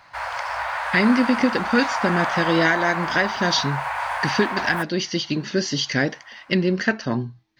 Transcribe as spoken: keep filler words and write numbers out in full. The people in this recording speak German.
Eingewickelt im Polstermaterial lagen drei Flaschen, gefüllt mit einer durchsichtigen Flüssigkeit, in dem Karton.